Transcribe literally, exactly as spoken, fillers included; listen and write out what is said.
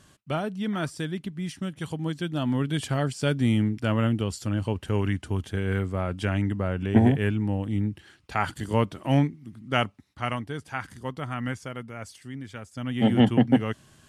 بعد یه مسئله که پیش میاد که خب ما در موردش حرف زدیم، در مورد این داستانه خب تئوری توطئه و جنگ بر علیه علم و این تحقیقات، اون در پرانتز تحقیقات همه سر دستشویی نشستن و یه یوتیوب نگاه